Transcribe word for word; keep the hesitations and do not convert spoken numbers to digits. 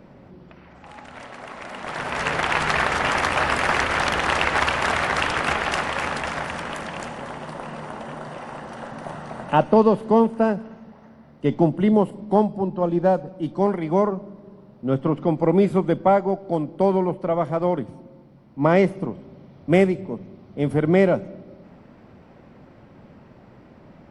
A todos consta que cumplimos con puntualidad y con rigor nuestros compromisos de pago con todos los trabajadores, maestros, médicos, enfermeras,